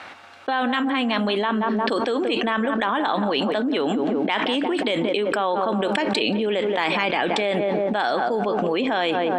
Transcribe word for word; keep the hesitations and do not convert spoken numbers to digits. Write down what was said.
Vào năm hai nghìn không trăm mười lăm, Thủ tướng Việt Nam lúc đó là ông Nguyễn Tấn Dũng đã ký quyết định yêu cầu không được phát triển du lịch tại hai đảo trên và ở khu vực Mũi Hời.